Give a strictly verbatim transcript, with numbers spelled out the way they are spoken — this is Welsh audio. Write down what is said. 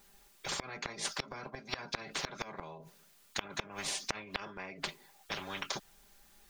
Ychwanegais gyfarwyddiadau cerddorol gan gynnwys dynameg er mwyn cwblhau